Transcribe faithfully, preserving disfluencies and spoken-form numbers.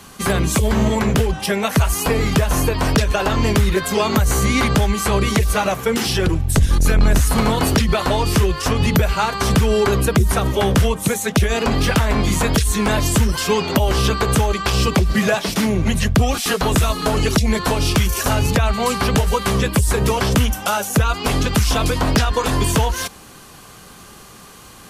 زنی سمون بود که انقدر خسته ای دستت به قلم نمیره تو هم مسیری پا میذاری یه طرفه میشه روت زمستونات بی بهار شد شدی به هر چی دورته بی تفاوت مثل کرمی که انگیزه تو سینش سوخ شد عاشق تاریکی شد و بیلش نون میگی پرشه با زبای خونه کاشکی از گرمایی که بابا دیگه تو صداش نی از زبنی که تو شبه نبارید به صاف